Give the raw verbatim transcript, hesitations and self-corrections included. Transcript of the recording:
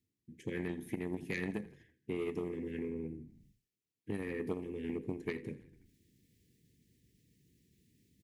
cioè nel fine weekend, e do una mano, eh, do una mano concreta.